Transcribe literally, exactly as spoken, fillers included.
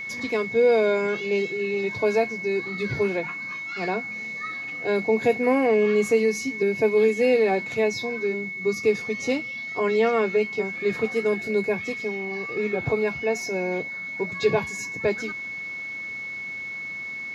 J'explique un peu euh, les, les trois axes de, du projet. Voilà. Euh, concrètement, on essaye aussi de favoriser la création de bosquets fruitiers en lien avec euh, les fruitiers dans tous nos quartiers qui ont eu la première place euh, au budget participatif.